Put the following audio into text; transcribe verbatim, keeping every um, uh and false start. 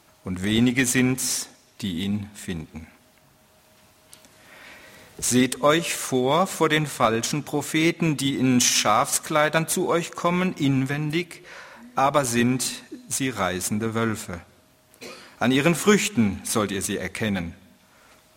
Und wenige sind's, die ihn finden. Seht euch vor vor den falschen Propheten, die in Schafskleidern zu euch kommen, inwendig, aber sind sie reißende Wölfe. An ihren Früchten sollt ihr sie erkennen.